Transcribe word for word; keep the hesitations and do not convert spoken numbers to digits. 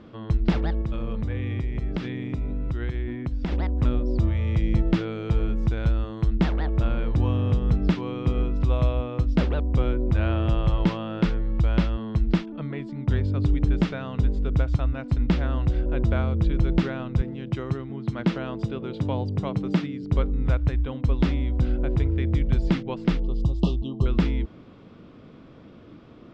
Amazing grace, how sweet the sound. I once was lost, but now I'm found. Amazing grace, how sweet the sound. It's the best sound that's in town. I'd bow to the ground, and your joy removes my frown. Still there's false prophecies, but in that they don't believe. I think they do deceive, while sleeplessness they do relieve.